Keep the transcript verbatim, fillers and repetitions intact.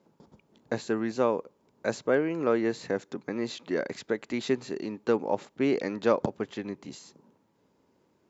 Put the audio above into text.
as a result aspiring lawyers have to manage their expectations in term of pay and job opportunities